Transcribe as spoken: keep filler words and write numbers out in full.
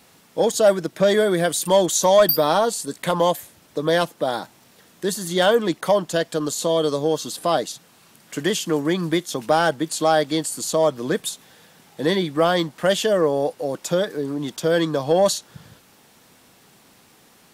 Also with the Peewee we have small side bars that come off the mouth bar. This is the only contact on the side of the horse's face. Traditional ring bits or barred bits lay against the side of the lips, and any rein pressure or, or when you're turning the horse